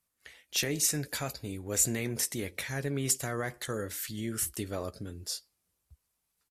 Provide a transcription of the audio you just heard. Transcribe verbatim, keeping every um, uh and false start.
Jason Kotny was named the Academy's Director of Youth Development.